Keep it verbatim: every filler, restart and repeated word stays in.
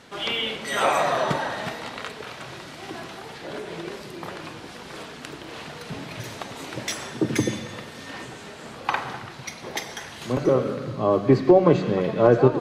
Мы-то а, беспомощные, а этот